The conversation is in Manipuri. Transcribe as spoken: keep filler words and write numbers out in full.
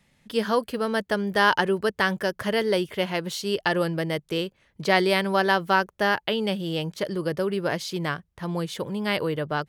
ꯒꯤ ꯍꯧꯈꯤꯕ ꯃꯇꯝꯗ ꯑꯔꯨꯕ ꯇꯥꯡꯀꯛ ꯈꯔ ꯂꯩꯈ꯭ꯔꯦ ꯍꯥꯏꯕꯁꯤ ꯑꯔꯣꯟꯕ ꯅꯠꯇꯦ, ꯖꯥꯂꯤꯌꯥꯟꯋꯥꯂꯥ ꯕꯥꯒꯇ ꯑꯩꯅ ꯍꯌꯦꯡ ꯆꯠꯂꯨꯒꯗꯧꯔꯤꯕ ꯑꯁꯤꯅ ꯊꯃꯣꯏ ꯁꯣꯛꯅꯤꯡꯉꯥꯏ ꯑꯣꯏꯔꯕ